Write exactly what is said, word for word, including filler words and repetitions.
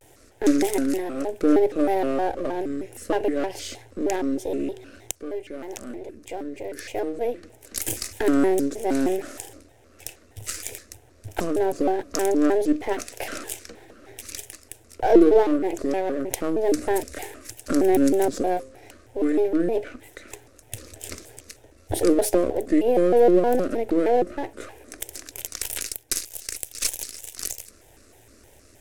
And then uh, Bernard Man, Fabregas, Ramsey, Bergeron and John Joe Shelby. And then another and Ramsey Pack, a black neck there and Townsend Pack, and then another Rooney Rooney Pack. So we'll start with the other one, the Aguero Pack.